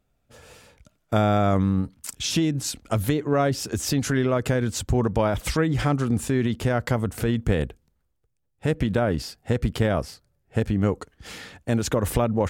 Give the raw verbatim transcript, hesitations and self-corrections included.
Um, Sheds, a vet race. It's centrally located, supported by a three hundred thirty cow-covered feed pad. Happy days, happy cows, happy milk. And it's got a flood wash